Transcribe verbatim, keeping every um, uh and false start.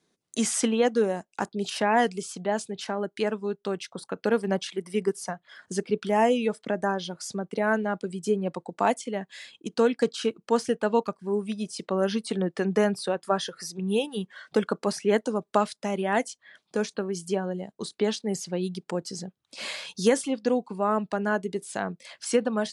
исследуя, отмечая для себя сначала первую точку, с которой вы начали двигаться, закрепляя ее в продажах, смотря на поведение покупателя, и только че- после того, как вы увидите положительную тенденцию от ваших изменений, только после этого повторять то, что вы сделали, успешные свои гипотезы. Если вдруг вам понадобятся все домашние